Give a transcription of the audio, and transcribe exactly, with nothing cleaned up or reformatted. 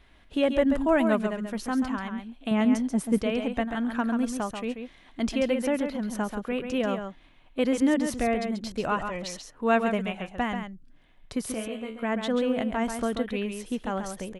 He had been poring over them for some time, and, as the day had been uncommonly sultry, and he had exerted himself a great deal, it is no disparagement to the authors, whoever they may have been, to say that gradually and by slow degrees he fell asleep.